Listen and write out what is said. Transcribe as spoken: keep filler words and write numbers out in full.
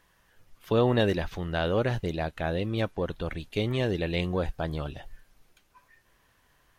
Fue una de las fundadoras de la Academia Puertorriqueña de la Lengua Española.